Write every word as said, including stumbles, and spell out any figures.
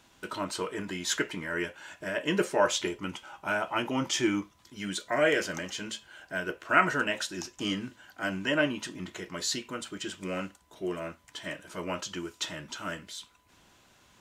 the console, in the scripting area, uh, in the for statement, uh, I'm going to use I, as I mentioned. Uh, the parameter next is in, and then I need to indicate my sequence, which is one colon ten, if I want to do it ten times.